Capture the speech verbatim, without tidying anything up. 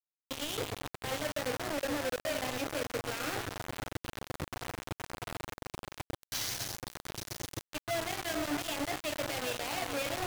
எந்த சேர்க்க தேவையில்லை, வெறும்